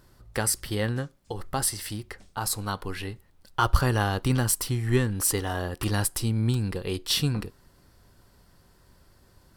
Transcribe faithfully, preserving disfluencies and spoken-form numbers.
caspienne au Pacifique à son apogée. Après la dynastie Yuan, c'est la dynastie Ming et Qing.